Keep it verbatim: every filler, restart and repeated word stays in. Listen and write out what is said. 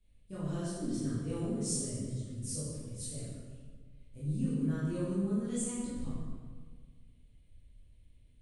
Your husband is not the only slave that has been sold from his family, and you are not the only one that has had to part.